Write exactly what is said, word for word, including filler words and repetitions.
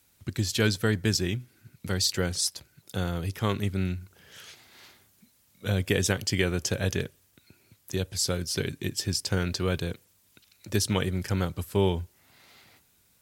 because Joe's very busy, very stressed. Uh, he can't even uh, get his act together to edit the episode, so it's his turn to edit. This might even come out before